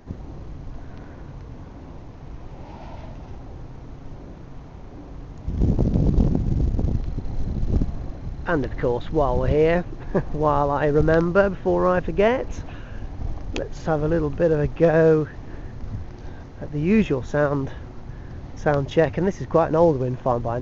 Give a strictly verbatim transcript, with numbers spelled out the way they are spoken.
And of course, while we're here, while I remember before I forget, let's have a little bit of a go at the usual sound sound check. And this is quite an old wind farm by